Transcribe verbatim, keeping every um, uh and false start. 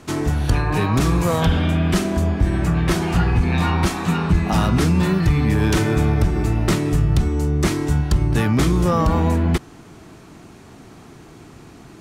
They move on. I'm an idiot. They move on.